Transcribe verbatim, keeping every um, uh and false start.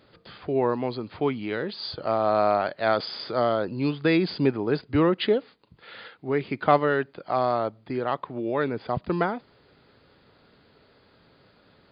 for more than four years uh, as uh, Newsday's Middle East bureau chief, where he covered uh, the Iraq War and its aftermath.